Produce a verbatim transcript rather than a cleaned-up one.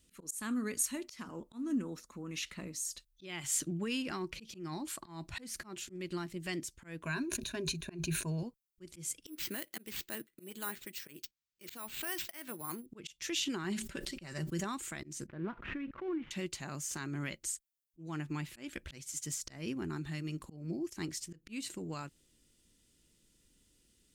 for St Moritz Hotel on the North Cornish coast. Yes, we are kicking off our Postcards from Midlife events programme for twenty twenty-four with this intimate and bespoke midlife retreat. It's our first ever one, which Trish and I have put together with our friends at the luxury Cornish Hotel St Moritz, one of my favourite places to stay when I'm home in Cornwall, thanks to the beautiful wild